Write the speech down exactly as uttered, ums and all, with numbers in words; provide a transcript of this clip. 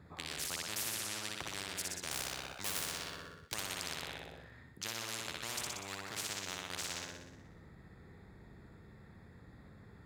Um, it's like generally across the board,